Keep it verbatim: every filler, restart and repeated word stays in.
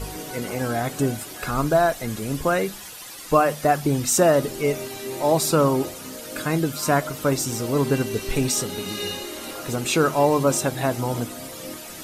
and interactive combat and gameplay. But that being said, it also kind of sacrifices a little bit of the pace of the game. Because I'm sure all of us have had moments